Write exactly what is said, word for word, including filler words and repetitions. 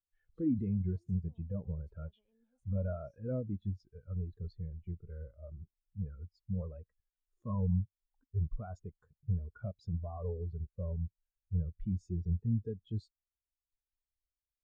pretty dangerous things that you don't want to touch. But uh, at our beaches on the East Coast here in Jupiter, um, you know, it's more like foam and plastic, you know, cups and bottles and foam, you know, pieces and things that just